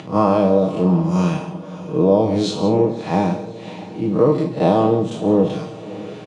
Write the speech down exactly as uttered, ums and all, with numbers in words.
mile after mile along his homeward path. He broke it down and tore it up.